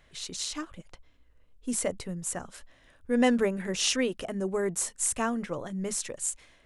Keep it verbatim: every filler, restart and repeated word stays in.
She shouted, he said to himself, remembering her shriek and the words scoundrel and mistress.